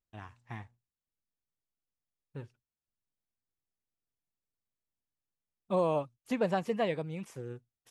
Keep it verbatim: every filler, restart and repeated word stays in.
对吧？哎，是。哦，基本上现在有个名词